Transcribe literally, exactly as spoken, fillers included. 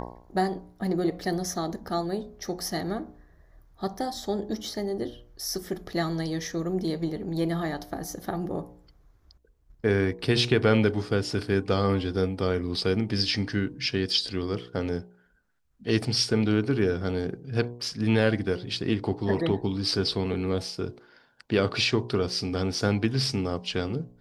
Ben hani böyle plana sadık kalmayı çok sevmem. Hatta son üç senedir sıfır planla yaşıyorum diyebilirim. Yeni hayat felsefem bu. Ee, keşke ben de bu felsefeye daha önceden dahil olsaydım. Bizi çünkü şey yetiştiriyorlar. Hani eğitim sistemi de öyledir ya. Hani hep lineer gider. İşte ilkokul, Tabii. ortaokul, lise, sonra üniversite. Bir akış yoktur aslında. Hani sen bilirsin ne yapacağını.